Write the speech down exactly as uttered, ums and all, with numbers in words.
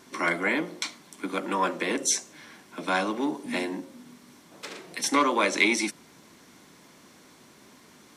program. We've got nine beds available, and it's not always easy